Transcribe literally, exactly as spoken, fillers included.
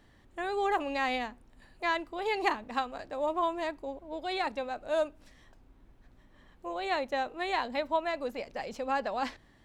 แล้วกูทำไงอ่ะงานกูยังอยากทำอ่ะแต่ว่าพ่อแม่กูกูก็อยากจะแบบเออกูก็อยากจะไม่อยากให้พ่อแม่กูเสียใจใช่ป่ะแต่ว่า